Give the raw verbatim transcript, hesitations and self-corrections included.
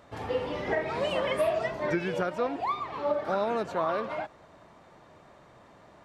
Did you touch them? Oh, I want to try.